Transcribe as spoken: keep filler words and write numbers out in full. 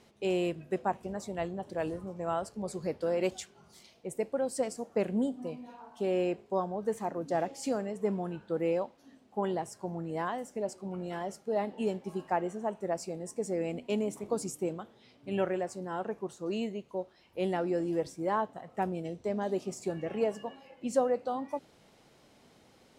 eh, de Parques Nacionales Naturales de los Nevados como sujeto de derecho. Este proceso permite que podamos desarrollar acciones de monitoreo con las comunidades, que las comunidades puedan identificar esas alteraciones que se ven en este ecosistema, en lo relacionado al recurso hídrico, en la biodiversidad, también el tema de gestión de riesgo y sobre todo en